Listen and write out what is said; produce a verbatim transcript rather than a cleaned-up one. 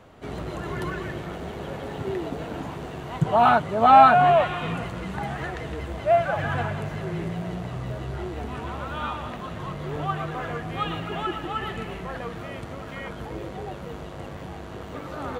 Va, que va.